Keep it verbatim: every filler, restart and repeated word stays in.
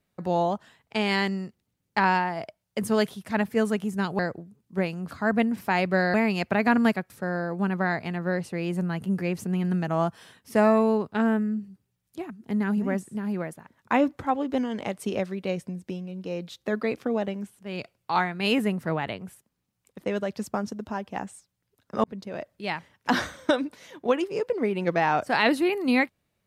and uh and so like he kind of feels like he's not wearing carbon fiber wearing it, but I got him like a, for one of our anniversaries and like engraved something in the middle. So um yeah, and now he nice. wears now he wears that. I've probably been on Etsy every day since being engaged. They're great for weddings. They are amazing for weddings. If they would like to sponsor the podcast, I'm open to it. Yeah. Um, what have you been reading about? So I was reading the New York